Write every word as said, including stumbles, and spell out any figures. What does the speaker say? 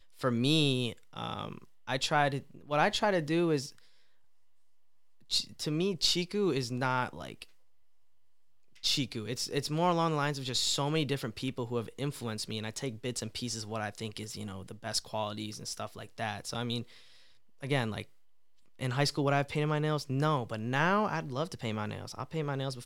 for me, um, I try to, what I try to do is, to me, Chiku is not like Chiku. It's it's more along the lines of just so many different people who have influenced me, and I take bits and pieces of what I think is, you know, the best qualities and stuff like that. So, I mean, again, like, in high school, would I have painted my nails? No, but now I'd love to paint my nails. I'll paint my nails